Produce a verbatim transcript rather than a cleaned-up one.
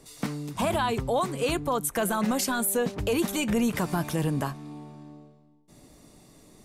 Her ay on AirPods kazanma şansı Erikli gri kapaklarında.